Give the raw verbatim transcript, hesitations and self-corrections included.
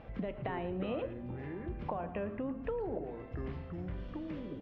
The time is quarter to two.